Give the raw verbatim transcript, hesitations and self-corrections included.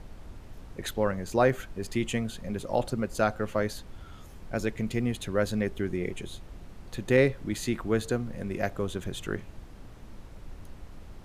exploring his life, his teachings, and his ultimate sacrifice as it continues to resonate through the ages. Today, we seek wisdom in the echoes of history.